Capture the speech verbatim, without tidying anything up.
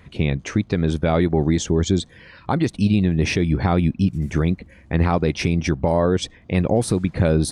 can treat them as valuable resources. I'm just eating them to show you how you eat and drink and how they change your bars, and also because